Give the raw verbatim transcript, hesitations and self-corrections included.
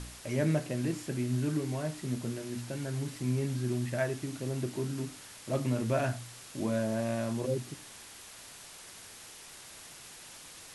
ايام ما كان لسه بينزلوا المواسم وكنا بنستنى الموسم ينزل ومش عارف ايه والكلام ده كله. راجنر بقى ومراته.